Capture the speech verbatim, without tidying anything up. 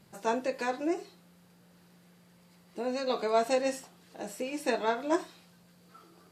bastante carne. Entonces lo que voy a hacer es así cerrarla